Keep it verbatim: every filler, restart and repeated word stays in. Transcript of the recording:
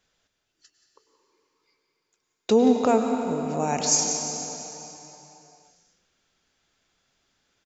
Тумка в варсе.